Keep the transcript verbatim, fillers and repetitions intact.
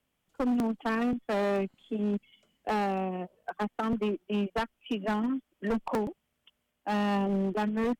communautaire euh, qui euh, rassemble des, des artisans locaux. Euh, la meute